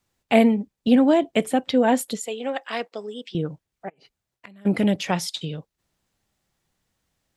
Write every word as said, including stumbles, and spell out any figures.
And you know what? It's up to us to say, "You know what? I believe you, Right. and I'm gonna trust you."